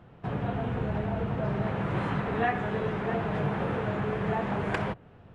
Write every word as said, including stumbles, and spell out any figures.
Relax.